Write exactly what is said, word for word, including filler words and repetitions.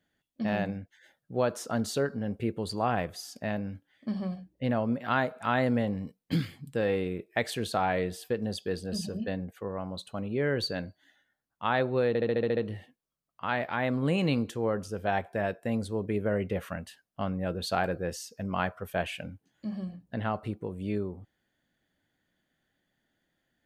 mm-hmm. and what's uncertain in people's lives. And, mm-hmm. you know, I, I am in the exercise fitness business, mm-hmm. have been for almost twenty years. And I would, I, I am leaning towards the fact that things will be very different on the other side of this in my profession, mm-hmm. and how people view